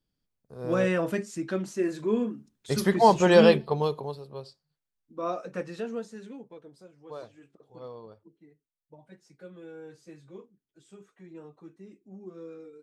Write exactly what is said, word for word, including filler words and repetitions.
Euh, Ouais, en fait, c'est comme C S G O, sauf que Explique-moi un si peu tu les règles, veux. comment, comment ça se passe? Bah, t'as déjà joué à C S G O ou pas? Comme ça, je vois Ouais, si je vais pas trop. ouais, ouais, ouais. Ok. Bah, en fait, c'est comme euh, C S G O, sauf qu'il y a un côté où euh,